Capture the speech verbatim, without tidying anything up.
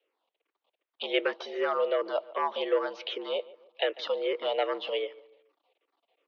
Il est baptisé en l'honneur de Henry Lawrence Kinney, un pionnier et un aventurier.